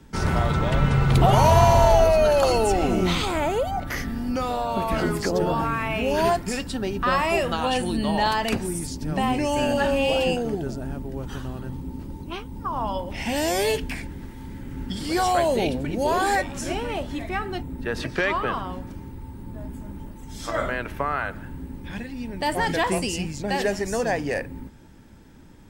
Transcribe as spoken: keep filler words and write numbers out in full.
Oh! Hank? No. What's going on? What? Give it to me, but I was not expecting no. Hank. Doesn't have a weapon on him. Ow. Hank? Yo, what? Yeah, he found the Jesse the Pinkman. Hard man to find. How did he even That's find not Jesse. No, he doesn't know that yet.